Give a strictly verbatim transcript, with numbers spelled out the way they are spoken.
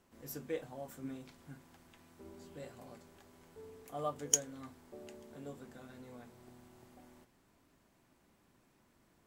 It's a bit hard for me. It's a bit hard. I'll have a go now. Another go anyway.